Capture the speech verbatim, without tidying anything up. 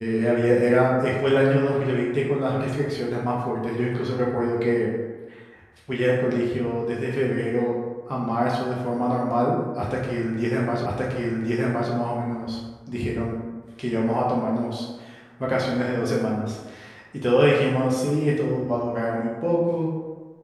Eh, había, era, eh, fue el año dos mil veinte con las restricciones más fuertes. Yo incluso recuerdo que fui al colegio desde febrero a marzo de forma normal, hasta que el diez de marzo, hasta que el diez de marzo más o menos dijeron que íbamos a tomarnos vacaciones de dos semanas. Y todos dijimos, sí, esto va a durar muy poco,